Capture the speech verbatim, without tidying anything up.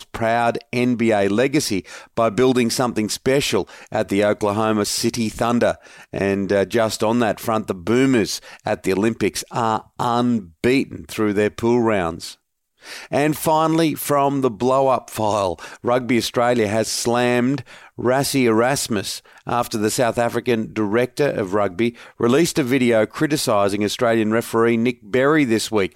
proud N B A legacy by building something special at the Oklahoma City Thunder. And uh, just on that front, the Boomers at the Olympics are unbeaten through their pool rounds. And finally, from the blow-up file, Rugby Australia has slammed Rassie Erasmus after the South African director of rugby released a video criticising Australian referee Nick Berry this week